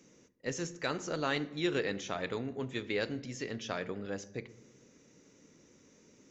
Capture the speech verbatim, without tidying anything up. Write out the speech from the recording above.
Es ist ganz allein Ihre Entscheidung, und wir werden diese Entscheidung respektieren.